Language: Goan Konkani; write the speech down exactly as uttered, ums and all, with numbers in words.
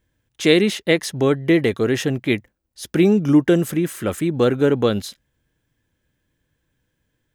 CherishX birthday decoration kit, spring gluten free fluffy burger buns